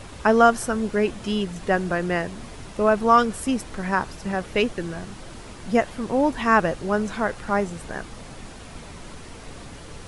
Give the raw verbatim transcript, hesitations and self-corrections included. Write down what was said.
I love some great deeds done by men, though I've long ceased perhaps to have faith in them. Yet from old habit one's heart prizes them.